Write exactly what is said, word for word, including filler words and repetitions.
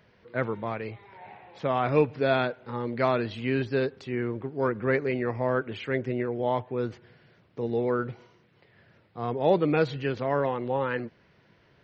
everybody. So I hope that um, God has used it to work greatly in your heart, to strengthen your walk with the Lord. Um, all the messages are online.